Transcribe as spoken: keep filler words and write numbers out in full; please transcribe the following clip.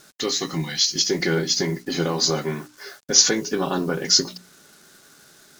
Du hast vollkommen recht. Ich denke, ich denke, ich würde auch sagen, es fängt immer an bei der Exekution.